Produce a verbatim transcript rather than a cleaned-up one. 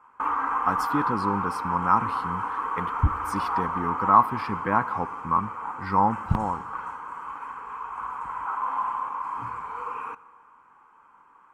Als vierter Sohn des Monarchen entpuppt sich der biographische Berghauptmann Jean Paul.